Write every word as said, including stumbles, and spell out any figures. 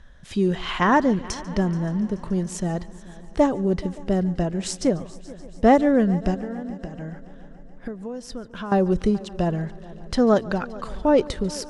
If you hadn't done them, the Queen said, that would have been better still. Better and better and better. Her voice went high with each better, till it got quite to a